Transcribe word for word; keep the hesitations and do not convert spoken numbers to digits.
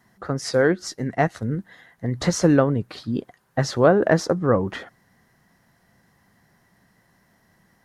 concerts in Athens and Thessaloniki as well as abroad.